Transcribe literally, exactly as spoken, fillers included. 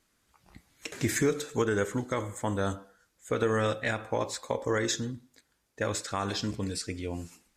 Geführt wurde der Flughafen von der Federal Airports Corporation der australischen Bundesregierung.